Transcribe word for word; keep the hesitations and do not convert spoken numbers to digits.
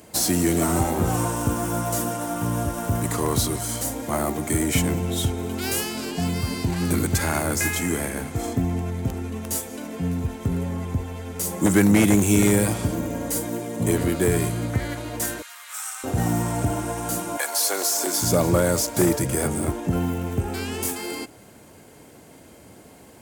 see you now because of my obligations and the ties that you have. We've been meeting here every day, and since this is our last day together,